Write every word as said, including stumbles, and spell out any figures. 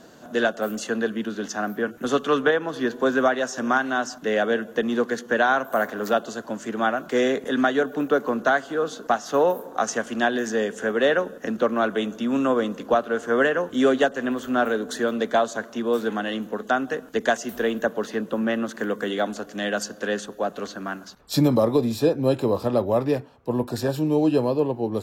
de la transmisión del virus del sarampión. Nosotros vemos, y después de varias semanas de haber tenido que esperar para que los datos se confirmaran, que el mayor punto de contagios pasó hacia finales de febrero, en torno al veintiuno, veinticuatro de febrero, y hoy ya tenemos una reducción de casos activos de manera importante, de casi treinta por ciento menos que lo que llegamos a tener hace tres o cuatro semanas. Sin embargo, dice, no hay que bajar la guardia, por lo que se hace un nuevo llamado a la población